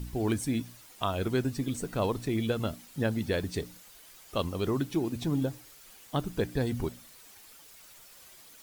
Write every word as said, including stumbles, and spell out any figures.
Policy Ayurveda ചികിത്സ cover ചെയ്യില്ലെന്നാ ഞാൻ വിചാരിച്ചേ. തന്നവരോട് ചോദിച്ചുമില്ല. അത് തെറ്റായിപ്പോയി.